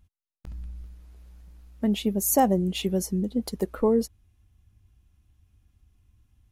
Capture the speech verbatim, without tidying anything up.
When she was seven she was admitted to the Cours